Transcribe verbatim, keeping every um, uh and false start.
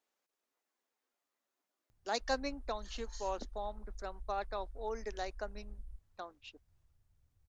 Lycoming Township was formed from part of old Lycoming Township.